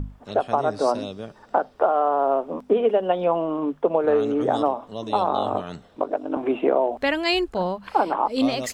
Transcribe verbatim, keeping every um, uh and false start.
sa para doon. At uh, iilan lang yung tumuloy ano, uh, maganda ng V C O. Pero ngayon po, ano? ina